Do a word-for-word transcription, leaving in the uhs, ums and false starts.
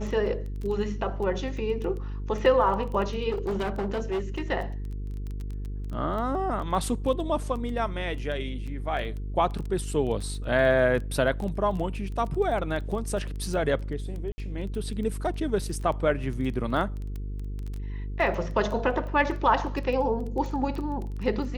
você usa esse Tupperware de vidro, você lava e pode usar quantas vezes quiser. Ah, mas supondo uma família média aí de, vai, quatro pessoas, é, precisaria comprar um monte de Tupperware, né? Quantos você acha que precisaria? Porque isso é um investimento significativo, esses Tupperware de vidro, né? É, você pode comprar Tupperware de plástico que tem um custo muito reduzido,